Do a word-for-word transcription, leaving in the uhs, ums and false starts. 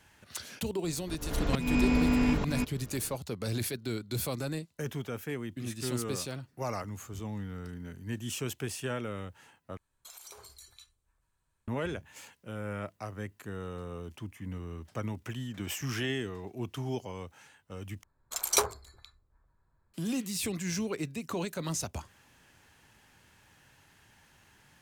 Tour d'horizon des titres dans l'actualité. Une actualité forte, bah, les fêtes de, de fin d'année. Et tout à fait, oui. Une puisque, édition spéciale. Euh, voilà, nous faisons une, une, une édition spéciale euh, Noël euh, avec euh, toute une panoplie de sujets euh, autour euh, du... L'édition du jour est décorée comme un sapin.